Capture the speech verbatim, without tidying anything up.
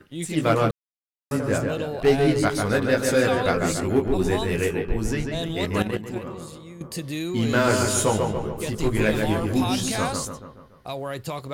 Il va payé par son adversaire et par des groupes aux intérêts opposés et monnaie courante. Image sombre, typographie rouge sang.